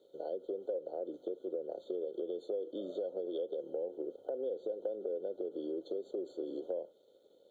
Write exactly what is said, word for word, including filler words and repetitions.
哪一天在哪里接触的哪些人，有的时候印象会有点模糊，他没有相关的那个理由结束时以后，